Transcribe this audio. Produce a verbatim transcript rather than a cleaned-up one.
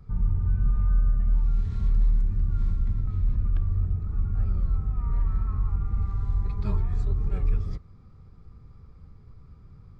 Victoria,